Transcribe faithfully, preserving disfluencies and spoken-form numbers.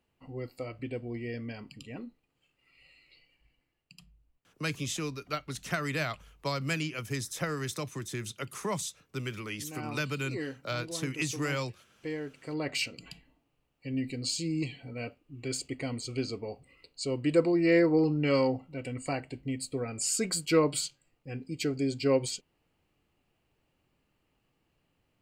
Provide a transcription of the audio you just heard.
with uh, B W A M M again. Making sure that that was carried out by many of his terrorist operatives across the Middle East, now from Lebanon uh, to, to Israel. Paired collection. And you can see that this becomes visible. So B W A will know that in fact it needs to run six jobs, and each of these jobs